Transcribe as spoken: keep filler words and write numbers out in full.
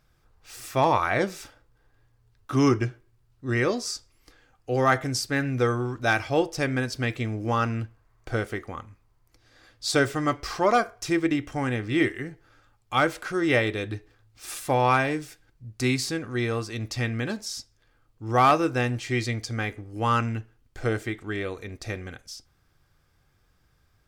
five good reels, or I can spend the that whole ten minutes making one perfect one. So from a productivity point of view, I've created five decent reels in ten minutes rather than choosing to make one perfect reel in ten minutes.